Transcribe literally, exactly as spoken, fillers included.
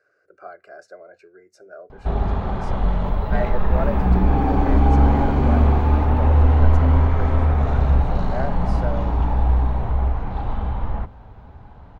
the podcast, I wanted to read some Elder Scrolls books. I had wanted to do the games, but I don't think that's going to be great for that. So